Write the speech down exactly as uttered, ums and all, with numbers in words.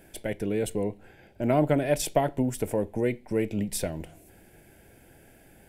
back delay as well. And now I'm going to add Spark Booster for a great, great lead sound.